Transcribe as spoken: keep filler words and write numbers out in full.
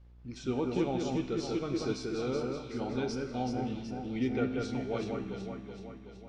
Il se retire ensuite à Cirencester, puis en Est Anglie, où il établit son royaume.